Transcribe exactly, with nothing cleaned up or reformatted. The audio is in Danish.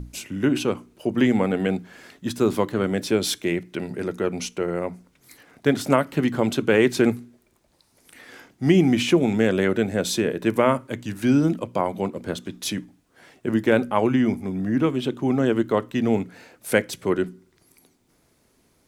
løser problemerne, men i stedet for kan være med til at skabe dem eller gøre dem større. Den snak kan vi komme tilbage til. Min mission med at lave den her serie, det var at give viden og baggrund og perspektiv. Jeg vil gerne aflive nogle myter, hvis jeg kunne, og jeg vil godt give nogle facts på det.